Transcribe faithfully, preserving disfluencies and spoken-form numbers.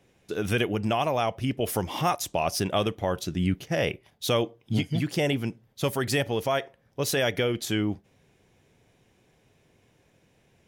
that it would not allow people from hotspots in other parts of the U K. So you, mm-hmm. you can't even. So, for example, if I let's say I go to